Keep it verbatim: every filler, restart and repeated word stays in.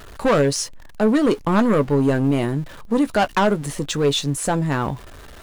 Of course, a really honorable young man would have got out of the situation somehow.